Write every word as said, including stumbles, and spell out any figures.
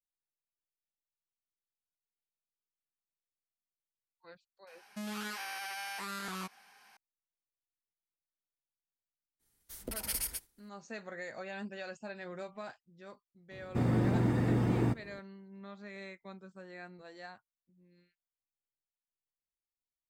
Pues puede ser. Pues no sé, porque obviamente yo al estar en Europa, yo veo lo más grande de aquí, pero no sé cuánto está llegando allá. Mm,